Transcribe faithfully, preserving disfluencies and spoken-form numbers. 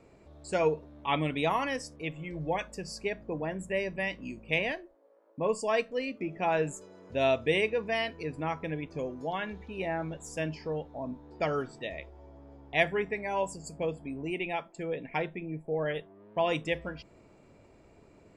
So, I'm going to be honest, if you want to skip the Wednesday event, you can. Most likely, because the big event is not going to be till one P M Central on Thursday. Everything else is supposed to be leading up to it and hyping you for it. Probably different